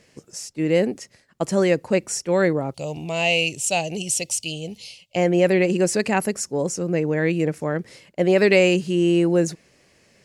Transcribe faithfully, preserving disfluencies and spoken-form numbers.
student. I'll tell you a quick story, Rocco. My son, he's sixteen, and the other day, he goes to a Catholic school, so they wear a uniform. And the other day, he was